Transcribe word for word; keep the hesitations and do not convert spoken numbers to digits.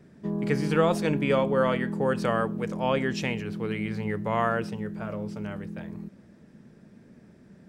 because these are also going to be all where all your chords are with all your changes, whether you're using your bars and your pedals and everything.